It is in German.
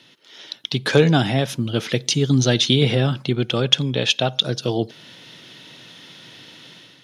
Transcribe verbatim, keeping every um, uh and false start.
Die Kölner Häfen reflektieren seit jeher die Bedeutung der Stadt als Europawege.